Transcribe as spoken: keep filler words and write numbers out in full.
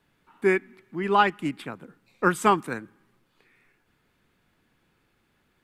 that we like each other or something.